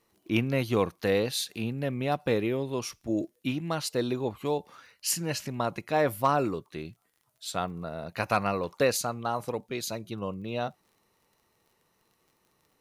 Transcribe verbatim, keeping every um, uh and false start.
Είναι γιορτές, είναι μια περίοδος που είμαστε λίγο πιο συναισθηματικά ευάλωτοι σαν καταναλωτές, σαν άνθρωποι, σαν κοινωνία.